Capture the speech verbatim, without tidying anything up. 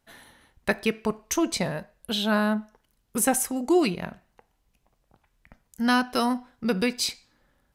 takie poczucie, że zasługuje na to, by być